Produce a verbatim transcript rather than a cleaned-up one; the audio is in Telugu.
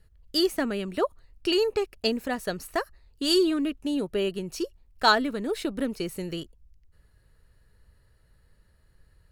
ఈ సమయంలో క్లీన్టెక్ ఇన్ఫ్రా సంస్థ ఈ యూనిట్ ని ఉపయోగించి కాలువను శుభ్రం చేసింది.